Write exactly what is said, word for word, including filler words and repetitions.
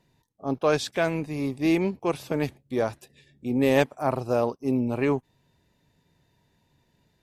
ond does ganddi ddim gwrthwynebiad i neb arddel unrhyw